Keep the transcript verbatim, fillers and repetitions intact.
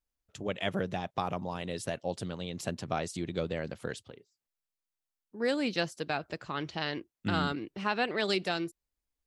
to whatever that bottom line is that ultimately incentivized you to go there in the first place? Really just about the content. Mm-hmm. Um, haven't really done